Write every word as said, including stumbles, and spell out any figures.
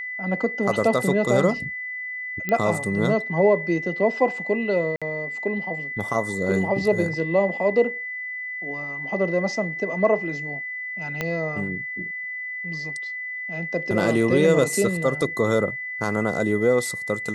انا كنت بشتغل حضرتها في في دمياط القاهرة؟ عادي. اه، في لا دمياط. دمياط ما هو بتتوفر في كل في كل محافظة. محافظة، كل ايوه محافظة تمام. بينزل لها محاضر، والمحاضر ده مثلا بتبقى مرة في الأسبوع. يعني هي مم. بالظبط، يعني أنت انا بتبقى بتعمل قليوبية بس مرتين. اخترت القاهرة، يعني انا قليوبية بس اخترت